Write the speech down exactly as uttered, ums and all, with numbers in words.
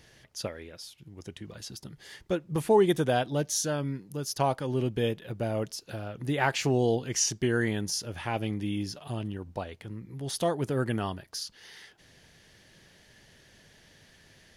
Sorry, yes, with a two-by system. But before we get to that, let's um, let's talk a little bit about uh, the actual experience of having these on your bike. And we'll start with ergonomics.